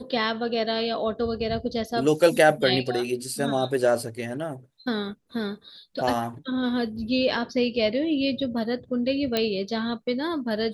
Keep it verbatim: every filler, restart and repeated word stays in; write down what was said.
Cab वगैरह या auto वगैरह कुछ ऐसा लोकल कैब करनी जाएगा। पड़ेगी जिससे हम हाँ वहां पे जा सके, है ना। हाँ हाँ। तो अच्छा, हाँ हाँ हाँ, ये आप सही कह रहे हो, ये जो भरत कुंड है ये वही है जहाँ पे ना भरत